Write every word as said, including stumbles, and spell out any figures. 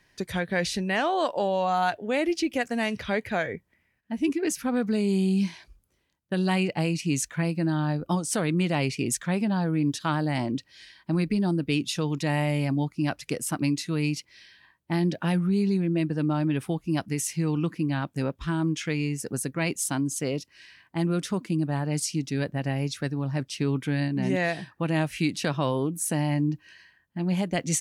to Coco Chanel, or where did you get the name Coco? I think it was probably the late eighties. Craig and I, oh, sorry, mid-eighties. Craig and I were in Thailand and we'd been on the beach all day and walking up to get something to eat. And I really remember the moment of walking up this hill, looking up. There were palm trees. It was a great sunset. And we were talking about, as you do at that age, whether we'll have children and yeah. what our future holds. And and we had that